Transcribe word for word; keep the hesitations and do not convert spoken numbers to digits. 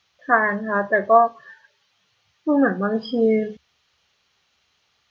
ทานค่ะ แต่ก็ คือเหมือนบางที